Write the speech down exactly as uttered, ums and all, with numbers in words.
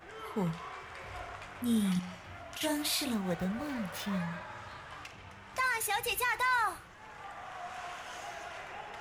虎，你装饰了我的梦境。大小姐驾到！